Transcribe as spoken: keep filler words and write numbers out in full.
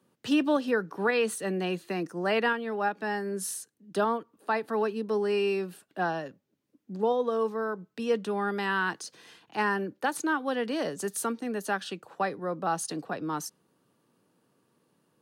people hear grace and they think, lay down your weapons, don't fight for what you believe, uh, roll over, be a doormat. And that's not what it is. It's something that's actually quite robust and quite muscular.